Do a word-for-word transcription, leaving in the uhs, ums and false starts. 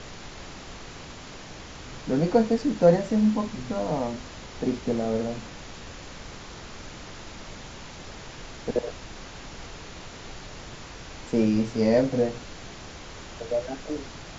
Lo único es que su historia sí es un poquito triste, la verdad. Sí, siempre.